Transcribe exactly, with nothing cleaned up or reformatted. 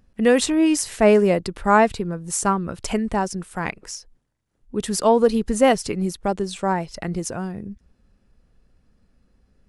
The notary's failure deprived him of the sum of ten thousand francs, which was all that he possessed in his brother's right and his own.